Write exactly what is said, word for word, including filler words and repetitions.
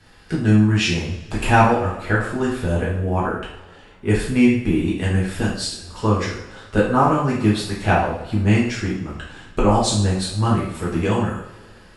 The new regime, the cattle are carefully fed and watered, if need be in a fenced enclosure that not only gives the cattle humane treatment, but also makes money for the owner.